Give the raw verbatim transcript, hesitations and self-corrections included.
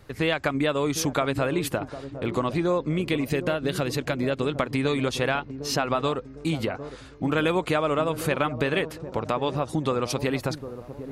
El P C ha cambiado hoy su cabeza de lista. El conocido Miquel Iceta deja de ser candidato del partido y lo será Salvador Illa. Un relevo que ha valorado Ferran Pedret, portavoz adjunto de los socialistas.